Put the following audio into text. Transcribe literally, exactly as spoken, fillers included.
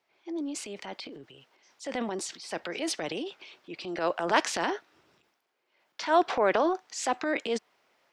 and then you save that to Ubi. So then once supper is ready, you can go, Alexa, tell Portal supper is